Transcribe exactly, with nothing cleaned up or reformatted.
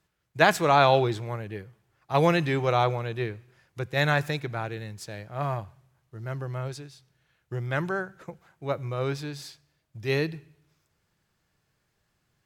That's what I always want to do. I want to do what I want to do. But then I think about it and say, oh, remember Moses? Remember what Moses did?